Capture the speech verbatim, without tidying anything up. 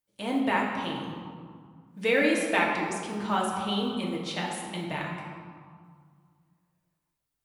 and back pain. Various factors can cause pain in the chest and back.